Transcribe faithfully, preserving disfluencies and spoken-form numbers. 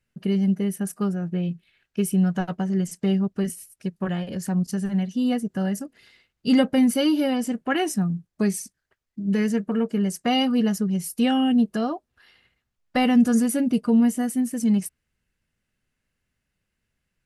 creyente de esas cosas, de que si no tapas el espejo, pues que por ahí, o sea, muchas energías y todo eso. Y lo pensé y dije, debe ser por eso, pues debe ser por lo que el espejo y la sugestión y todo. Pero entonces sentí como esa sensación